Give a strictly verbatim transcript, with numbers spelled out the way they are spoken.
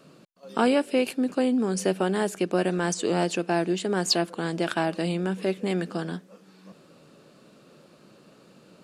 آیا فکر میکنید منصفانه است که بار مسئولیت رو بر دوش مصرف کننده قرار دهیم؟ من فکر نمی کنم.